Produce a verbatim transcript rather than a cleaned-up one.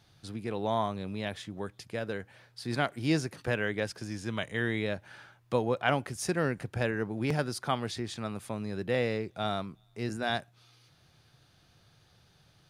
as we get along and we actually work together. So he's not, he is a competitor, I guess, because he's in my area. But what I don't consider him a competitor, but we had this conversation on the phone the other day, um, is that